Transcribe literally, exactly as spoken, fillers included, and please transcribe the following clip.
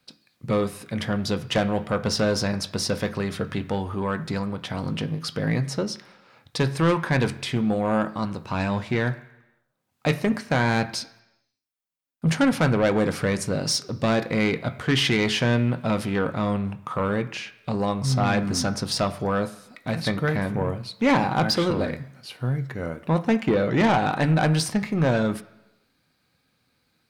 both in terms of general purposes and specifically for people who are dealing with challenging experiences. To throw kind of two more on the pile here, I think that I'm trying to find the right way to phrase this, but a appreciation of your own courage alongside mm. the sense of self-worth, I That's think great can, for us. Yeah, absolutely. Actually, that's very good. Well, thank you. Yeah, and I'm just thinking of